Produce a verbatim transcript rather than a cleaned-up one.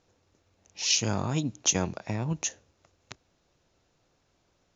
Shall I jump out?